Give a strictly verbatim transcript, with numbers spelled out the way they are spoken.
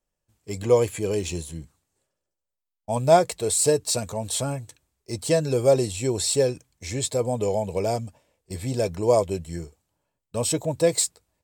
et glorifierai Jésus. En Actes sept, cinquante-cinq, Étienne leva les yeux au ciel juste avant de rendre l'âme et vit la gloire de Dieu. Dans ce contexte,